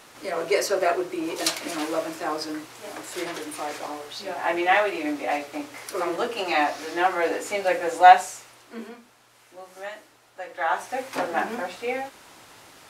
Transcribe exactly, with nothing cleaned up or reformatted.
you know, again, so that would be, you know, eleven thousand three hundred five dollars. Yeah, I mean, I would even be, I think, from looking at the number, that seems like there's less mm-hmm. movement, like drastic from that mm-hmm. first year.